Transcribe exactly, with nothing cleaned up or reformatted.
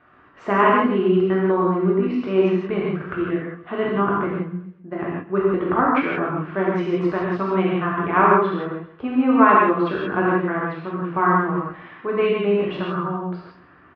Sad indeed and lonely would these days have been for Peter, had it not been that, with the departure of the friends he had spent so many happy hours with, came the arrival of certain other friends from the far north, where they had made their summer homes.